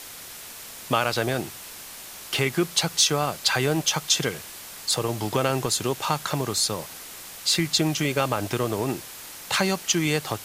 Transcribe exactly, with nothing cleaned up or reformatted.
말하자면 계급 착취와 자연 착취를 서로 무관한 것으로 파악함으로써 실증주의가 만들어 놓은 타협주의의 덫